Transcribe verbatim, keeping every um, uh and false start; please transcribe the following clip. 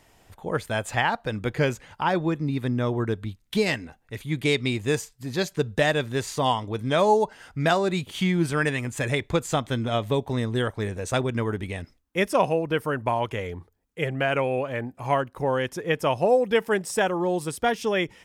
Of course, that's happened because I wouldn't even know where to begin if you gave me this, just the bed of this song with no melody cues or anything and said, hey, put something uh, vocally and lyrically to this. I wouldn't know where to begin. It's a whole different ball game in metal and hardcore. It's it's a whole different set of rules, especially